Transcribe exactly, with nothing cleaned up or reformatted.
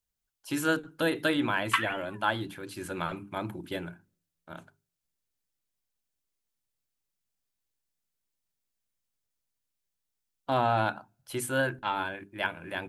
其实对对于马来西亚人打羽球其实蛮蛮普遍的。啊，呃，其实啊、两两